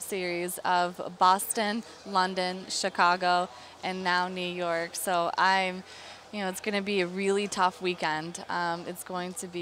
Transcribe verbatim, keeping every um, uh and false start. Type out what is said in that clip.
series of Boston, London, Chicago, and now New York. So I'm, you know, it's going to be a really tough weekend. Um, it's going to be